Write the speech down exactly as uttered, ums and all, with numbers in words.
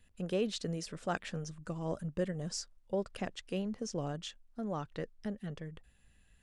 Engaged in these reflections of gall and bitterness, old Ketch gained his lodge, unlocked it, and entered.